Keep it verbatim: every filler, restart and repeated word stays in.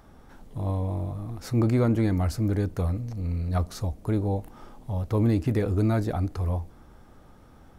어, 선거 기간 중에 말씀드렸던 음, 약속 그리고 어, 도민의 기대에 어긋나지 않도록